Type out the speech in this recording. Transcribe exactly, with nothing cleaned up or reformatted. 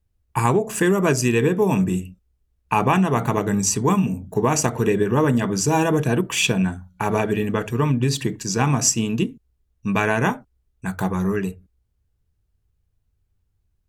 ahabw'okufeerwa abazaire be bombi abaana bakabaganisibwamu kubaasa kureeberwa abanyabuzaara abatarikushushana abaabire nibatuura omu disitulikiti za Masindi, Mbarara na Kabarole.